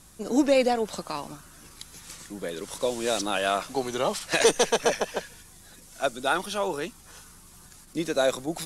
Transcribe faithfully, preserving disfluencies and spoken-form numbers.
Hoe ben je daarop gekomen? Hoe ben je erop gekomen? Ja, nou ja... Kom je eraf? Uit mijn duim gezogen, hè? Niet uit eigen boek